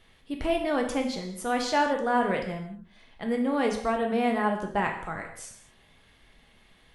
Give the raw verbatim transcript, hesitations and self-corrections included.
He paid no attention, so I shouted louder at him, and the noise brought a man out of the back parts.